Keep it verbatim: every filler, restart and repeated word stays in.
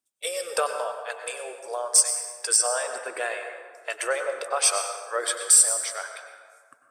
Ian Dunlop and Neil Glancy designed the game, and Raymond Usher wrote its soundtrack.